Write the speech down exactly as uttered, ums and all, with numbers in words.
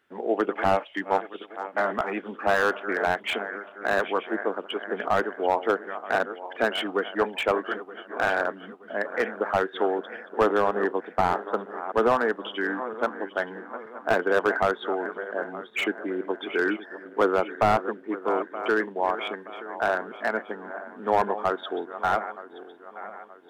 over the past few months, um, and even prior to the election, uh, where people have just been out of water, uh, potentially with young children um, uh, in the household, where they're unable to bath and where they're unable to do simple things uh, that every household um, should be able to do, whether that's bathing people, doing washing, um, anything normal household tasks.